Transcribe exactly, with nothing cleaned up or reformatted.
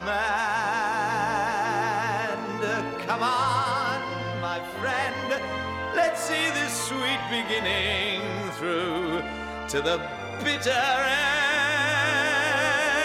And uh, come on, my friend, let's see this sweet beginning through to the bitter end.